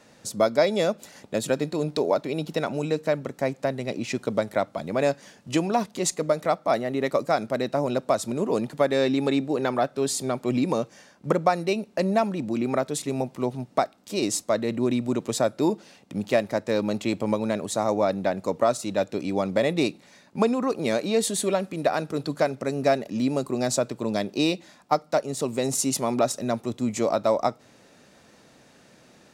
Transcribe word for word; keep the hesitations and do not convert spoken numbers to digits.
sebagainya. Dan sudah tentu untuk waktu ini kita nak mulakan berkaitan dengan isu kebangkrapan, di mana jumlah kes kebangkrapan yang direkodkan pada tahun lepas menurun kepada lima ribu enam ratus sembilan puluh lima berbanding enam ribu lima ratus lima puluh empat kes pada dua ribu dua puluh satu. Demikian kata Menteri Pembangunan Usahawan dan Koperasi Datuk Iwan Benedict. Menurutnya, ia susulan pindaan peruntukan Perenggan lima satu A, Akta Insolvensi seribu sembilan ratus enam puluh tujuh atau Akta